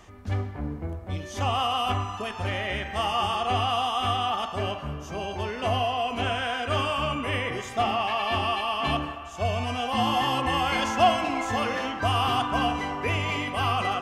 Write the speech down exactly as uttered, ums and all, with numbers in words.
Il sacco è preparato, sull'omero mi sta, sono un uomo e son soldato, viva la